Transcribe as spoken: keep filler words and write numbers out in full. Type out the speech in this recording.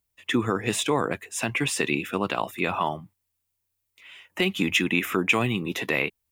to her historic Center City, Philadelphia home. Thank you, Judy, for joining me today